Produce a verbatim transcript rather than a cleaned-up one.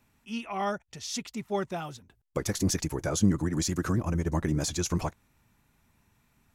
E R to sixty-four thousand. By texting sixty-four thousand, you agree to receive recurring automated marketing messages from Pocket.